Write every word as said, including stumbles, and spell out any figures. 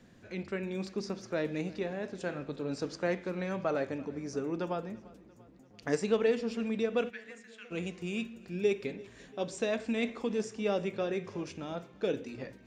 इन trend news को subscribe नहीं किया है तो चैनल को तुरंत सब्सक्राइब कर लें और बेल आइकन को भी ज़रूर दबा दें। ऐसी खबरें सोशल मीडिया पर पहले से चल रही थी, लेकिन अब सैफ ने खुद इसकी आधिकारिक घोषणा कर दी है।